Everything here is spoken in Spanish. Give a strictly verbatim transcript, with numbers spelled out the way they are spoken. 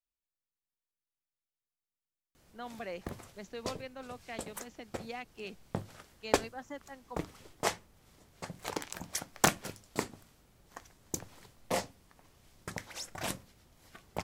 No, hombre, me estoy volviendo loca. Yo me sentía que, que no iba a ser tan complicado.